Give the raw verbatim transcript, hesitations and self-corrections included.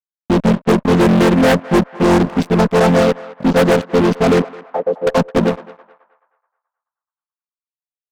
চতুর্থ প্রজন্মের ম্যাকবুক প্রোর ঘোষণা করা হয় দুই হাজার ষোলো সালের আগস্ট অক্টোবর।